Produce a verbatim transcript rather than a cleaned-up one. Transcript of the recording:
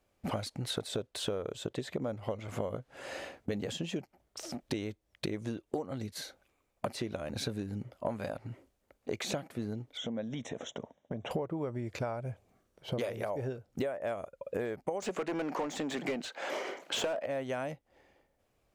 præsten, så, så, så, så det skal man holde sig for øje. Men jeg synes jo, det, det er vidunderligt at tilegne sig viden om verden. Eksakt viden, som er lige til at forstå. Men tror du, at vi klarer det som ja, menneskehed? Jeg er, øh, bortset fra det med den kunstig intelligens, så er jeg